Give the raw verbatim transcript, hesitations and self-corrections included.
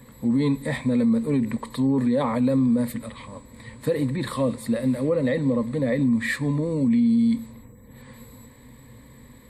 وبين احنا لما نقول الدكتور يعلم ما في الارحام، فرق كبير خالص. لان اولا علم ربنا علم شمولي،